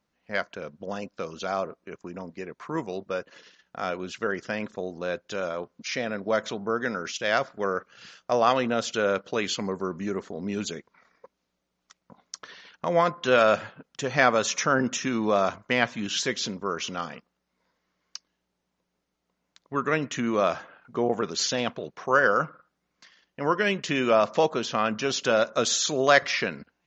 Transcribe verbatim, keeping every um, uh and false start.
have to blank those out if we don't get approval. But I was very thankful that uh, Shannon Wexelberg and her staff were allowing us to play some of her beautiful music. I want uh, to have us turn to uh, Matthew six and verse nine. We're going to uh, go over the sample prayer, and we're going to uh, focus on just a, a selection